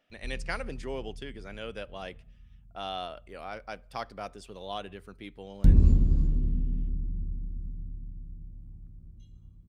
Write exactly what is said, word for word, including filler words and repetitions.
And it's kind of enjoyable too, because I know that, like, uh, you know, I, I've talked about this with a lot of different people, and